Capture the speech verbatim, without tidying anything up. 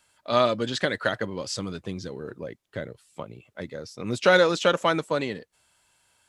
uh, but just kind of crack up about some of the things that were like kind of funny, I guess. And let's try to let's try to find the funny in it.